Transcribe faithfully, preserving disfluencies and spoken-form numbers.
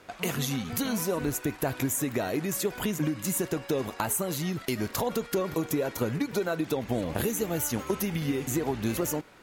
R J, deux heures de spectacle Sega et des surprises le dix-sept octobre à Saint-Gilles et le trente octobre au théâtre Luc Donat du Tampon. Réservation au T billets zéro deux soixante.